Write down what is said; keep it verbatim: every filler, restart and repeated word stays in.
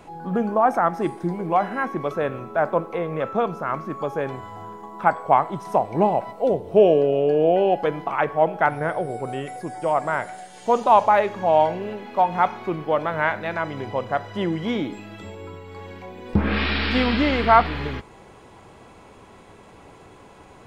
หนึ่งร้อยสามสิบถึงหนึ่งร้อยห้าสิบเปอร์เซ็นต์ แต่ตนเองเนี่ยเพิ่ม สามสิบเปอร์เซ็นต์ ขัดขวางอีกสองรอบโอ้โหเป็นตายพร้อมกันนะโอ้โหคนนี้สุดยอดมากคนต่อไปของกองทัพซุนกวนบ้างฮะแนะนำอีกหนึ่งคนครับจิวยี่จิวยี่ครับ